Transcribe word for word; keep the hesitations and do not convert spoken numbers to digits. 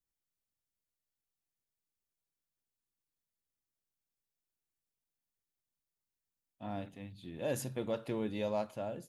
Ah, entendi. É, você pegou a teoria lá atrás,